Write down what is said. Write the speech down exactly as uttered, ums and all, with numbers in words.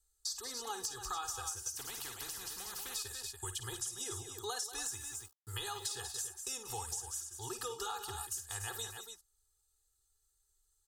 streamlines your processes to make your business more efficient, which makes you less busy. Mail checks, invoices, legal documents, and everything.